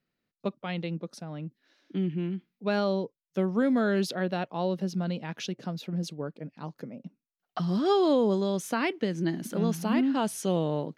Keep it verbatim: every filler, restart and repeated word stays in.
bookbinding, bookselling. Mm-hmm. Well, the rumors are that all of his money actually comes from his work in alchemy. Oh, a little side business, a mm-hmm. little side hustle.